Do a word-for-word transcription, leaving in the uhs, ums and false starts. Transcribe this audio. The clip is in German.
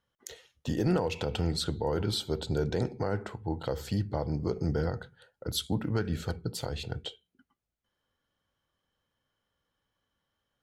Die Innenausstattung des Gebäudes wird in der Denkmaltopographie Baden-Württemberg als gut überliefert bezeichnet.